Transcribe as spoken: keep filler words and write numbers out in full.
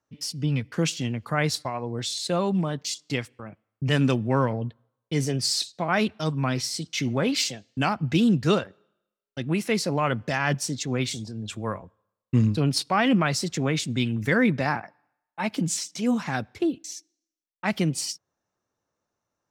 makes being a Christian, a Christ follower, so much different than the world is in spite of my situation not being good. Like we face a lot of bad situations in this world. Mm-hmm. So in spite of my situation being very bad, I can still have peace. I can